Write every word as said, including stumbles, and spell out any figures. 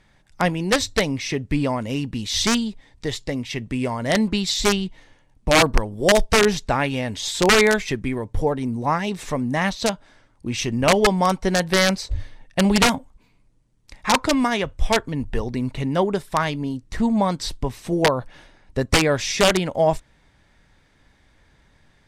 I mean, this thing should be on A B C. This thing should be on N B C. Barbara Walters, Diane Sawyer should be reporting live from NASA. We should know a month in advance, and we don't. How come my apartment building can notify me two months before that they are shutting off